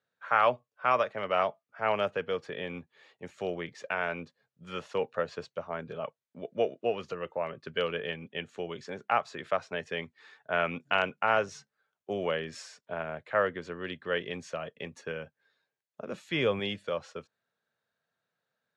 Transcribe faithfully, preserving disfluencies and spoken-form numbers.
how how that came about, how on earth they built it in in four weeks, and the thought process behind it. Like, what what was the requirement to build it in in four weeks? And it's absolutely fascinating. Um, and as always, uh, Caro gives a really great insight into like, the feel and the ethos of